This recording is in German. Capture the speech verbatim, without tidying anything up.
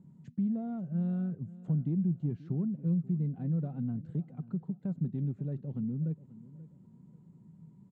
Spieler, äh, von dem du dir schon irgendwie den ein oder anderen Trick abgeguckt hast, mit dem du vielleicht auch in Nürnberg